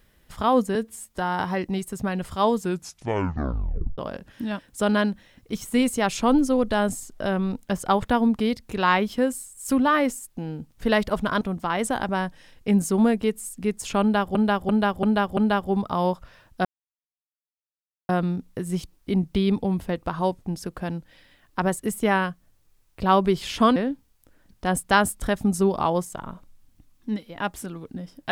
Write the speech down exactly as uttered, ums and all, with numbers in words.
Frau sitzt, da halt nächstes Mal eine Frau sitzt, soll. Ja. Sondern ich sehe es ja schon so, dass ähm, es auch darum geht, Gleiches zu leisten. Vielleicht auf eine Art und Weise, aber in Summe geht es schon darum, darum, darum, darum, darum auch, ähm, sich in dem Umfeld behaupten zu können. Aber es ist ja, glaube ich, schon, dass das Treffen so aussah. Nee, absolut nicht.